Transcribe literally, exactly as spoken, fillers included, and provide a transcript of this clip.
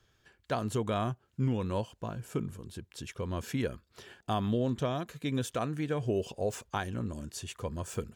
Dann sogar nur noch bei fünfundsiebzig Komma vier. Am Montag ging es dann wieder hoch auf einundneunzig Komma fünf.